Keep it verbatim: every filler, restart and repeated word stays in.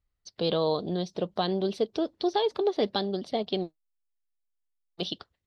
pero nuestro pan dulce, ¿tú, tú sabes cómo es el pan dulce aquí en México?